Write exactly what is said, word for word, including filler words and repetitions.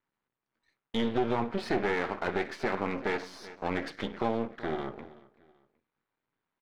Il devint plus sévère avec Cervantes en expliquant que